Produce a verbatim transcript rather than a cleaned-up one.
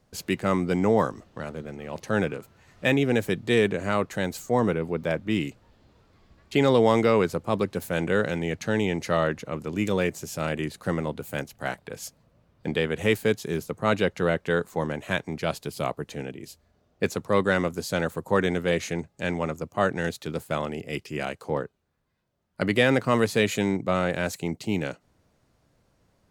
It's become the norm rather than the alternative. And even if it did, how transformative would that be? Tina Luongo is a public defender and the attorney in charge of the Legal Aid Society's criminal defense practice. And David Hayfitz is the project director for Manhattan Justice Opportunities. It's a program of the Center for Court Innovation and one of the partners to the Felony A T I Court. I began the conversation by asking Tina,